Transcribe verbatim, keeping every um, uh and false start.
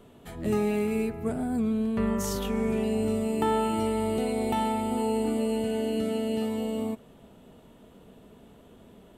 apron string.